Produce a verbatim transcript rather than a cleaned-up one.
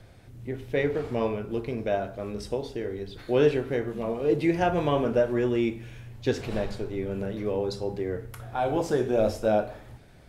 Your favorite moment, looking back on this whole series, what is your favorite moment? Do you have a moment that really just connects with you and that you always hold dear? I will say this, that